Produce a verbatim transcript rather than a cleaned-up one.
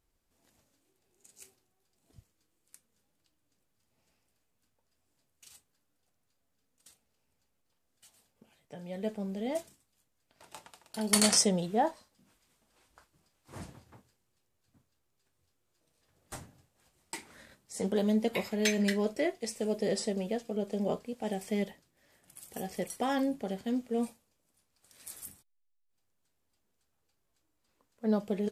Vale, también le pondré algunas semillas. Simplemente cogeré de mi bote, este bote de semillas, pues lo tengo aquí para hacer, para hacer pan, por ejemplo. Bueno, pues